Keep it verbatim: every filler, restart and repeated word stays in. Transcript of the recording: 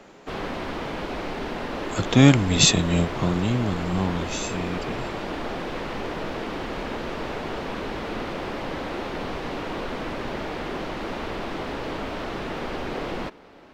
отель миссия невыполнима новые серии.